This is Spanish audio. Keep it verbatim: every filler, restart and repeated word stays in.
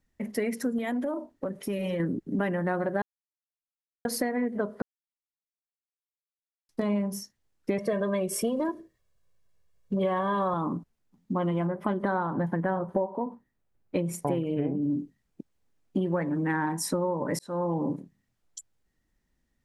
Estoy estudiando porque, bueno, la verdad, quiero ser doctor, entonces, estoy estudiando medicina. Ya, bueno, ya me falta, me falta poco. Ok. Este, y bueno, nada, eso, eso